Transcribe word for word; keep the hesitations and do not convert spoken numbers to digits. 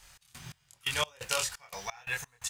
you know that it does cut a lot of different materials.